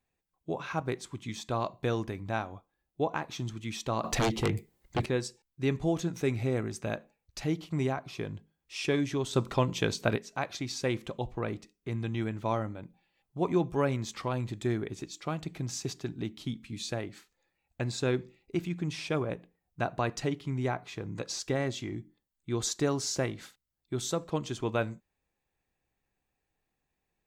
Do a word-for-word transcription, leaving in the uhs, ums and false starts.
What habits would you start building now? What actions would you start taking? Because the important thing here is that taking the action shows your subconscious that it's actually safe to operate in the new environment. What your brain's trying to do is it's trying to consistently keep you safe. And so if you can show it that by taking the action that scares you, you're still safe, your subconscious will then